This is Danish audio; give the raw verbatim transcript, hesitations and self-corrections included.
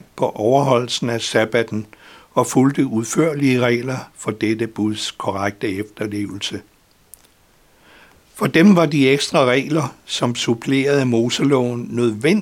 på overholdelsen af sabbaten og fulgte udførlige regler for dette buds korrekte efterlevelse. For dem var de ekstra regler, som supplerede Moseloven, nødvendige